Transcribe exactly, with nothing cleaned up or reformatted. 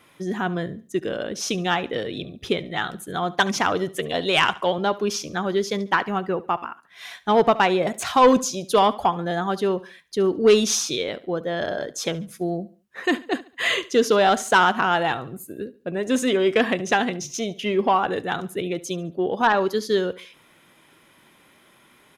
就是他们这个性爱的影片这样子，然后当下我就整个俩公到不行，然后我就先打电话给我爸爸，然后我爸爸也超级抓狂的，然后就就威胁我的前夫就说要杀他这样子，反正就是有一个很像很戏剧化的这样子一个经过。后来我就是